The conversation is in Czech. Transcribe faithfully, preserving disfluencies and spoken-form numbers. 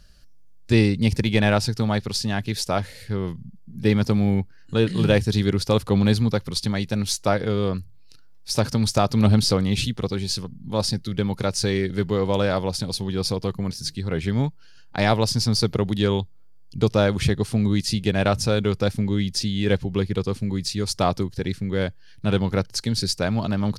ty některé generace k tomu mají prostě nějaký vztah, dejme tomu lidé, kteří vyrůstali v komunismu, tak prostě mají ten vztah, vztah k tomu státu mnohem silnější, protože si vlastně tu demokracii vybojovali a vlastně osvobodil se od toho komunistického režimu. A já vlastně jsem se probudil do té už jako fungující generace, do té fungující republiky, do toho fungujícího státu, který funguje na demokratickém systému a nemám k